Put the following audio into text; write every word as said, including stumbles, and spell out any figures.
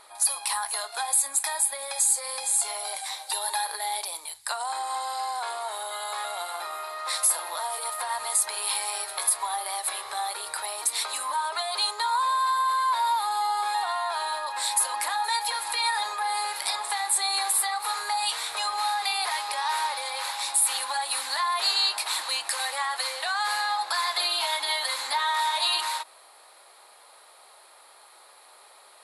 So count your blessings, cause this is it. You're not letting it go. So what if I misbehave? It's what everybody craves. You already know. So come if you're feeling brave and fancy yourself a mate. You want it, I got it. See what you like. We could have it all by the end of the night.